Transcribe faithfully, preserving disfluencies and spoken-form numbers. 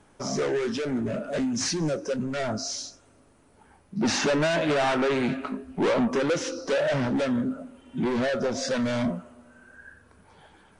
عز وجل ألسنة الناس بالثناء عليك وأنت لست أهلا لهذا الثناء.